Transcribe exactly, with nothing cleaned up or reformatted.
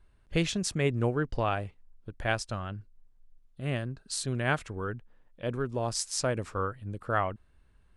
Patience made no reply, but passed on, and, soon afterward, Edward lost sight of her in the crowd.